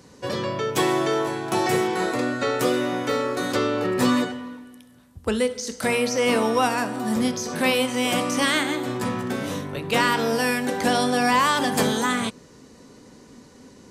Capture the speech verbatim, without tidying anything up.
Well, it's a crazy world and it's a crazy time. We gotta learn to color out of the line.